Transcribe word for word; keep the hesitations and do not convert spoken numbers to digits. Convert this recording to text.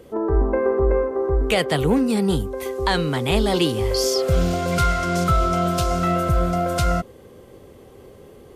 Catalunya nit, amb Manel Elias.